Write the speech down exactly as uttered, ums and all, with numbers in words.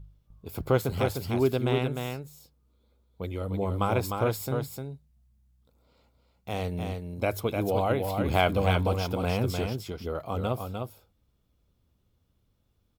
If a person, if a person has fewer demands, demands, when you're a when more, you're modest, more modest person, person and, and that's what that's you are, what you are, if you have, don't have much, much demands, demands you're, you're, you're enough, enough.